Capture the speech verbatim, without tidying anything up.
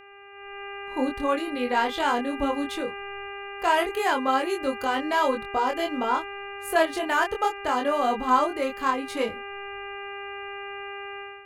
હું થોડી નિરાશા અનુભવું છું કારણ કે અમારી દુકાનના ઉત્પાદનમાં સર્જનાત્મકતાનો અભાવ દેખાય છે.